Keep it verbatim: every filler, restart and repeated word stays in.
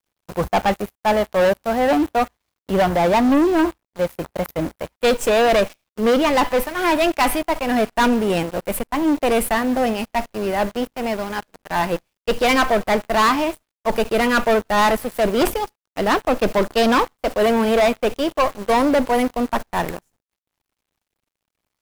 Nos gusta participar de todos estos eventos y donde haya niños, decir presente. ¡Qué chévere! Miriam, las personas allá en casita que nos están viendo, que se están interesando en esta actividad Vísteme, Dona tu Traje, que quieran aportar trajes o que quieran aportar sus servicios, ¿verdad? Porque ¿por qué no? Se pueden unir a este equipo. ¿Dónde pueden contactarlos?